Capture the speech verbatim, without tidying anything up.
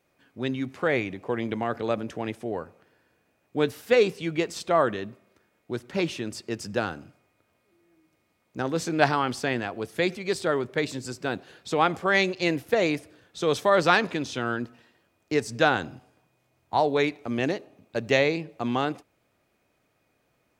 when you prayed, according to Mark eleven twenty-four. With faith, you get started. With patience, it's done. Now listen to how I'm saying that. With faith, you get started. With patience, it's done. So I'm praying in faith. So as far as I'm concerned, it's done. I'll wait a minute, a day, a month.